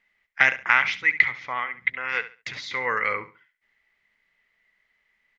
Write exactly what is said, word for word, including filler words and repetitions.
Add Ashley Kafagna Tesoro